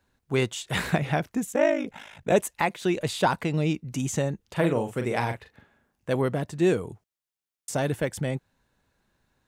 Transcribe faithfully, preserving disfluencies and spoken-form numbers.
which I have to say, that's actually a shockingly decent title for the act that we're about to do. Side Effects Man.